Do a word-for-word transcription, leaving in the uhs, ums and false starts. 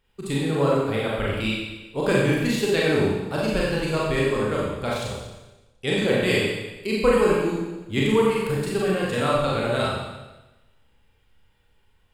చెందినవారు అయినప్పటికీ ఒక నిర్దిష్ట తెగను అతిపెద్దదిగా పేర్కొనడం కష్టం, ఎందుకంటే ఇప్పటివరకు ఎటువంటి ఖచ్చితమైన జనాభా గణన